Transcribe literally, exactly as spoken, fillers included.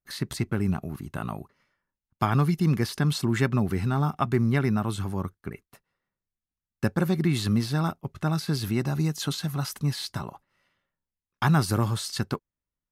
si připili na uvítanou. Pánovitým gestem služebnou vyhnala, aby měli na rozhovor klid. Teprve když zmizela, optala se zvědavě, co se vlastně stalo. Anna z Rohosce to